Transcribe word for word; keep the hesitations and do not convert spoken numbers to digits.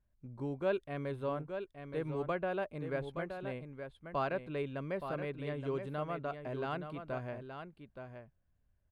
Google, Amazon ਤੇ Mubadala investments ਨੇ ਭਾਰਤ ਲਈ ਲੰਮੇ ਸਮੇਂ ਦੀਆਂ ਯੋਜਨਾਵਾਂ ਦਾ ਐਲਾਨ ਕੀਤਾ ਹੈ।